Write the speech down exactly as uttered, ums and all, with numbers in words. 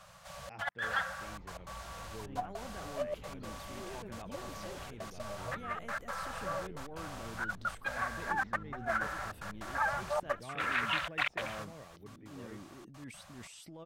after that season of really. I love that word cadence when you're talking about cadence. Yeah, it, that's such a good word though to describe it. It really is. It takes that sort of, uh, wouldn't be you know, there's there's slow